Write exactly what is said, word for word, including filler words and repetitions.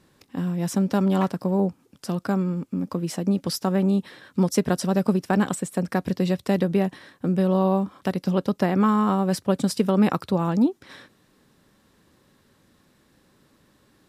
Já jsem tam měla takovou celkem jako výsadní postavení moci pracovat jako výtvarná asistentka, protože v té době bylo tady tohleto téma ve společnosti velmi aktuální.